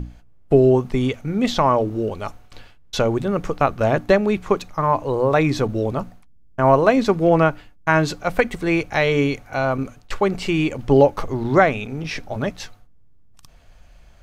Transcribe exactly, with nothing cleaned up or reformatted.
for the missile warner. So we're going to put that there. Then we put our laser warner. Now our laser warner has effectively a um, twenty block range on it.